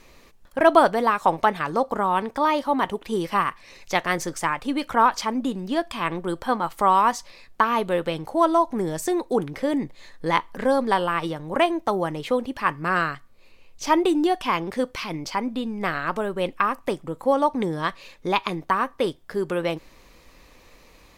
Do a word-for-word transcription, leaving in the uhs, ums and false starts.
ระเบิดเวลาของปัญหาโลกร้อนใกล้เข้ามาทุกทีค่ะจากการศึกษาที่วิเคราะห์ชั้นดินเยือกแข็งหรือ permafrost ใต้บริเวณขั้วโลกเหนือซึ่งอุ่นขึ้นและเริ่มละลายอย่างเร่งตัวในช่วงที่ผ่านมาชั้นดินเยือกแข็งคือแผ่นชั้นดินหนาบริเวณอาร์กติกหรือขั้วโลกเหนือและแอนตาร์กติกคือบริเวณ